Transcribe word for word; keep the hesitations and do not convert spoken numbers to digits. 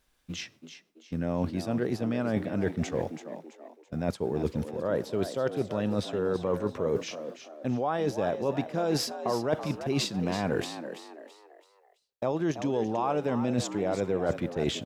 You know, he's under he's a man under control. And that's what we're looking for. All right, so it starts with blameless or above reproach. And why is that? Well, because our reputation matters. Elders do a lot of their ministry out of their reputation.